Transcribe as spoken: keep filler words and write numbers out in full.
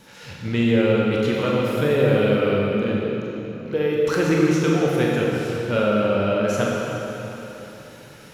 Mais, heu, mais qui est vraiment fait, heu, beh, très égoïstement en fait. Heu, ça